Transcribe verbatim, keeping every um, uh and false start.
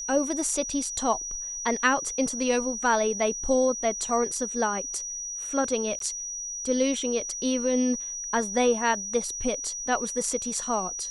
Over the city's top and out into the oval valley they poured their torrents of light, flooding it, deluging it even as they had this pit that was the city's heart.